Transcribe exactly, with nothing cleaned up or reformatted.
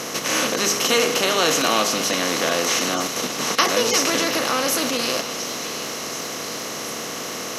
But this Kay- Kayla is an awesome singer, you guys, you know. I think that Bridger could honestly be